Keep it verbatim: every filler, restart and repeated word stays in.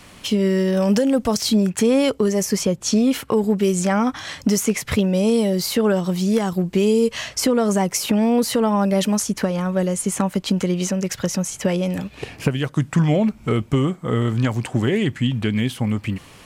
qu'on donne l'opportunité aux associatifs, aux Roubaisiens, de s'exprimer sur leur vie à Roubaix, sur leurs actions, sur leur engagement citoyen. Voilà, c'est ça en fait une télévision d'expression citoyenne. Ça veut dire que tout le monde euh, peut euh, venir vous trouver et puis donner son opinion.